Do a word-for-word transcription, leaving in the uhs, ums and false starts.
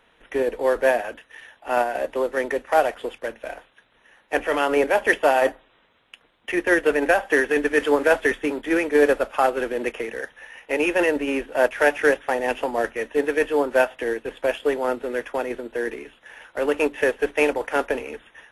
good or bad. Uh, delivering good products will spread fast. And from on the investor side, two-thirds of investors, individual investors, seeing doing good as a positive indicator. And even in these uh, treacherous financial markets, individual investors, especially ones in their twenties and thirties, are looking to sustainable companies